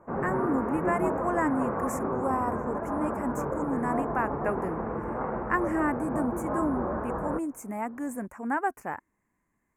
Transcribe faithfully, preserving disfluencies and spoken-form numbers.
आं मोब्लिबारि गलानि गोसो गुवार हरफिन्नाय खान्थिखौ नुनानै बागदावदों। आंहा दिदोमथि दं बेखौ मिन्थिनाया गोजोनथावना बाथ्रा।